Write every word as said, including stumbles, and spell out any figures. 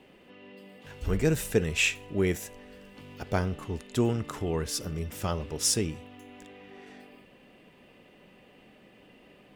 And we're going to finish with a band called Dawn Chorus and the Infallible Sea.